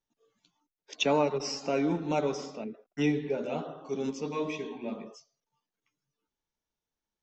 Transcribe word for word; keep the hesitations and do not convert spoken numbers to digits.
Chciała rozstaju, ma rozstaj, niech gada, gorącował się kulawiec.